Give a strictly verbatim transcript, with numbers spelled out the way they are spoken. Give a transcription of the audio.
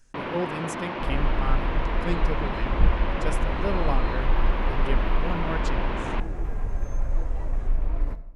The old instinct came upon him to cling to the lamp just a little longer and give it one more chance.